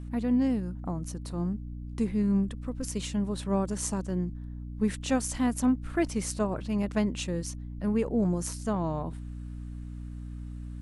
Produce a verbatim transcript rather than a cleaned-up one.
"I don't know," answered Tom, to whom the proposition was rather sudden. "We've just had some pretty startling adventures, and we're almost starved."